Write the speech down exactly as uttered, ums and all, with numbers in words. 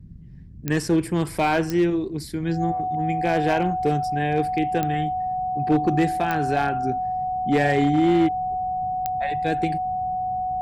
nessa última fase os filmes não, não me engajaram tanto, né? Eu fiquei também um pouco defasado. E aí, aí tem que